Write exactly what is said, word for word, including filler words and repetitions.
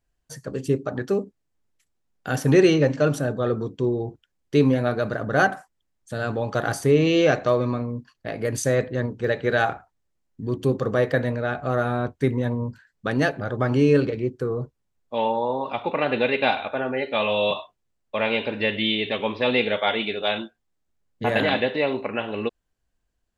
sikap sifat itu uh, sendiri kan. Kalau misalnya kalau butuh tim yang agak berat-berat, misalnya bongkar A C atau memang kayak genset yang kira-kira butuh perbaikan yang ra- orang tim yang banyak baru panggil kayak gitu. Oh, aku pernah dengar nih Kak, apa namanya kalau orang yang kerja di Telkomsel nih Grapari gitu kan, katanya Ya, ada tuh yang pernah ngeluh